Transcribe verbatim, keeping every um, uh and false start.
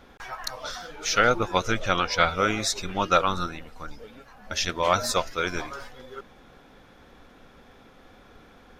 شاید به خاطر کلانشهرهایی است که ما در آن زندگی می‌کنیم و شباهت ساختاری داریم.